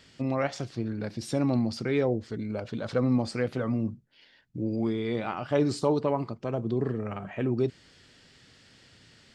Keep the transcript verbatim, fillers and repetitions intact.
مرة يحصل في ال- في السينما المصرية وفي ال- في الأفلام المصرية في العموم. وخالد الصاوي طبعا كان طالع بدور حلو جدا.